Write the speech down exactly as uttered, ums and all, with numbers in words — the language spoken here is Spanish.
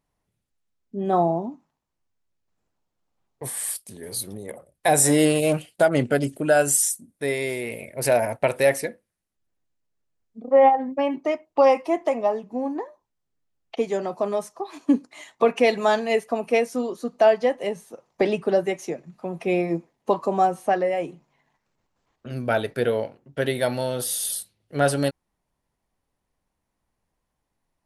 No, Uf, Dios mío. Hace también películas de, o sea, aparte de acción. realmente puede que tenga alguna que yo no conozco, porque el man es como que su, su target es películas de acción, como que poco más sale de ahí. Mm, Vale, pero, pero digamos, más o menos.